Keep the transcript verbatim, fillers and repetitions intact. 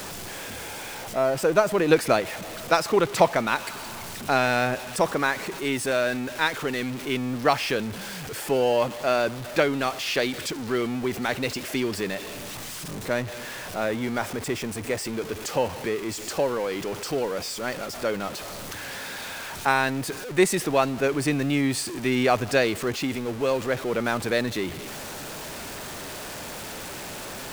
Uh, so that's what it looks like. That's called a tokamak. Uh, tokamak is an acronym in Russian for a donut-shaped room with magnetic fields in it. Okay? Uh, you mathematicians are guessing that the to bit is toroid or torus, right? That's donut. And this is the one that was in the news the other day for achieving a world record amount of energy.